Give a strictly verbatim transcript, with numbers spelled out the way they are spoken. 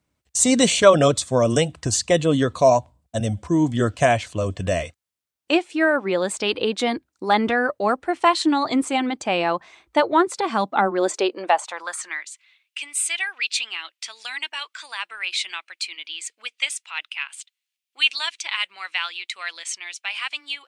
See the show notes for a link to schedule your call and improve your cash flow today. If you're a real estate agent, lender, or professional in San Mateo that wants to help our real estate investor listeners, consider reaching out to learn about collaboration opportunities with this podcast. We'd love to add more value to our listeners by having you